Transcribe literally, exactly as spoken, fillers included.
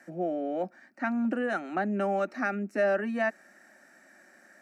โอ้โหทั้งเรื่องมโนธรรมจริย